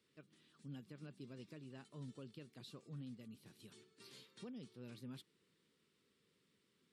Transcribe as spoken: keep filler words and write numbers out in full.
una alternativa de calidad o en cualquier caso una indemnización. Bueno, y todas las demás